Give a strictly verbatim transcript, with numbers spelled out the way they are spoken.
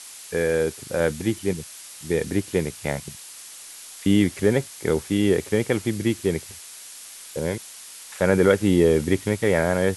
آه، تبقى بري كلينيك. بري كلينيك يعني، في كلينيك وفي كلينيكال وفي بري كلينيكال. تمام. فانا دلوقتي بري كلينيكال، يعني انا